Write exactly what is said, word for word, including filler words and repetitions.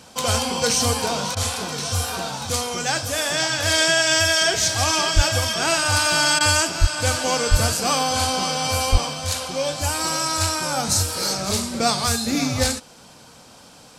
بنده شدم دولتش آمد و من به مرتضی دو دست به علی